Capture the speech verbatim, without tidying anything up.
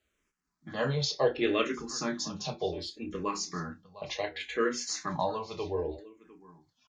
Various archaeological sites and temples in Bilaspur attract tourists from all over the world.